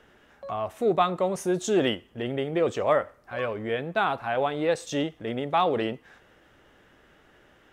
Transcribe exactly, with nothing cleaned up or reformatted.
呃，富邦公司治理零零六九二，还有元大台湾 E S G 零零八五零。